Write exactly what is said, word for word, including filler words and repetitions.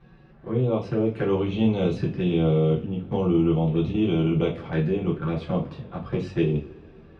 Oui, alors c'est vrai qu'à l'origine, c'était euh, uniquement le, le vendredi, le, le Black Friday, l'opération après, après c'est